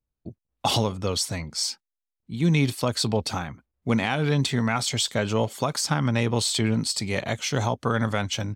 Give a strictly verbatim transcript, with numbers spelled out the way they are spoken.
all of those things. You need flexible time. When added into your master schedule, FlexTime enables students to get extra help or intervention